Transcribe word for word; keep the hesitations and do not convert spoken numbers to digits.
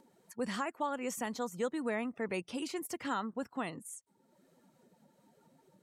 With high-quality essentials you'll be wearing for vacations to come with Quince.